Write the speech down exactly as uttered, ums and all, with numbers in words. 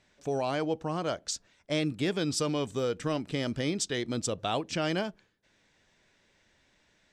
for Iowa products. And given some of the Trump campaign statements about China,